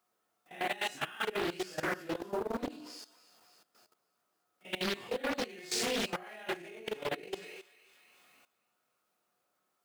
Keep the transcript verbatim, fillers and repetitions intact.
And it's not really center field for release. And clearly you're seeing right out of the gate,